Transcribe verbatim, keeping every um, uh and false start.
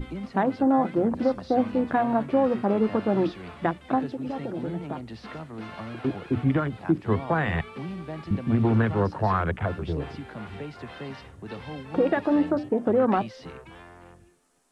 最初の原子力潜水艦が供与されることに楽観的だと述べました。If you don't stick to a plan, you will never acquire the capability. 計画に沿ってそれを待つ